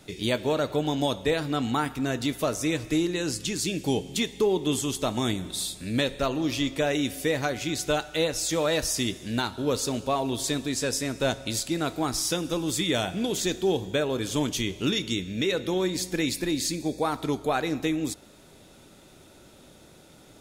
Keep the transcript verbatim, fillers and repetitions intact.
E agora com uma moderna máquina de fazer telhas de zinco de todos os tamanhos. Metalúrgica e Ferragista S O S, na Rua São Paulo cento e sessenta, esquina com a Santa Luzia, no setor Belo Horizonte. Ligue seis dois três três cinco quatro quatro um.